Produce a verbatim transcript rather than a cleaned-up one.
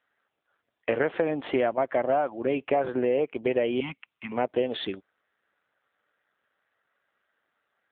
Erreferentzia bakarra gure ikasleek beraiek ematen zigu.